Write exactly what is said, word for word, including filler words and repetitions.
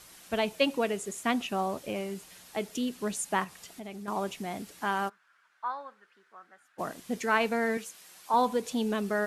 But I think what is essential is a deep respect and acknowledgement of all of the people in this sport, the drivers, all of the team members,